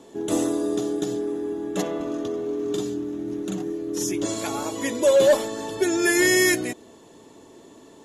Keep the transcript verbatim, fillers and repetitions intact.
Sikapin mo, pilitin